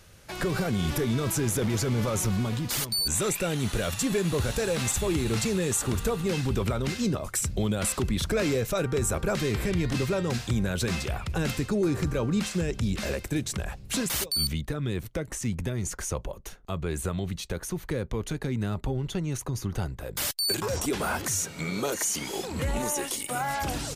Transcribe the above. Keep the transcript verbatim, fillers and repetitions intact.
Kochani, tej nocy zabierzemy Was w magiczną... Zostań prawdziwym bohaterem swojej rodziny z hurtownią budowlaną Inox. U nas kupisz kleje, farby, zaprawy, chemię budowlaną i narzędzia. Artykuły hydrauliczne i elektryczne. Wszystko... Witamy w Taxi Gdańsk-Sopot. Aby zamówić taksówkę, poczekaj na połączenie z konsultantem. Radio Max. Maksimum muzyki.